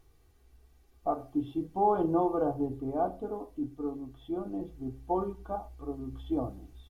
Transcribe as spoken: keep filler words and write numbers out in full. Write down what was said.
Participó en obras de teatro y producciones de Polka Producciones.